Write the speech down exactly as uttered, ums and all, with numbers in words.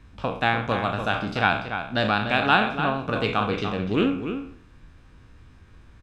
ផុតតាមប្រវត្តិសាស្ត្រជាច្រើនដែលបានកើតឡើងក្នុងប្រទេសកម្ពុជាទាំងមូល